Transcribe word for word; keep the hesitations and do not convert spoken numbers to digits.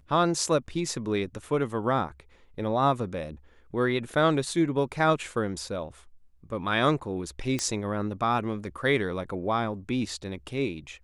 Hans slept peaceably at the foot of a rock, in a lava bed, where he had found a suitable couch for himself. But my uncle was pacing around the bottom of the crater like a wild beast in a cage.